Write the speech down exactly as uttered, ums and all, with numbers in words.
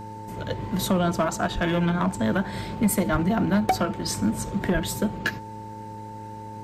Sorularınız varsa aşağı yorumların altına ya da Instagram D M'den sorabilirsiniz. Öpüyorum sizi.